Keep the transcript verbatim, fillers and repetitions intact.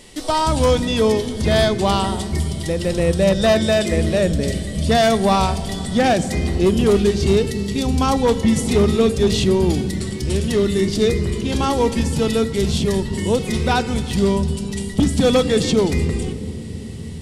Báwo ni o ṣe wà lẹ́lẹ́lẹ́lẹ́lẹ́lẹ́lẹ́ ṣe wà yes èmi ò lè ṣe kí n má wo Bísí Ológe show èmi ò lè ṣe kí n má wo Bísí Ológe show ó ti gbádùn jù o Bísí Ológe show.